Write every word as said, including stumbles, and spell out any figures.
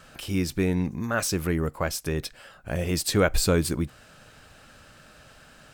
He's been massively requested. Uh, his two episodes that we